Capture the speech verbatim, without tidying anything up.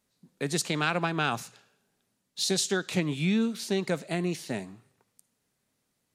It just came out of my mouth. Sister, can you think of anything